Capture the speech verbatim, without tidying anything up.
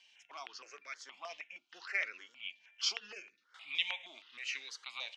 Справу за забацию влады и пухарили її. Чому? Не могу ничего сказать.